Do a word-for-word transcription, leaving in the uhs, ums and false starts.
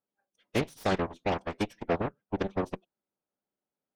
Games designer was brought by H P Builder, who then closed it.